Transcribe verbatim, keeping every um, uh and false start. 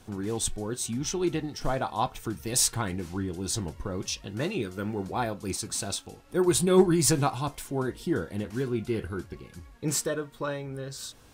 Real sports usually didn't try to opt for this kind of realism approach, and many of them were wildly successful. There was no reason to opt for it here, and it really did hurt the game. Instead of playing this,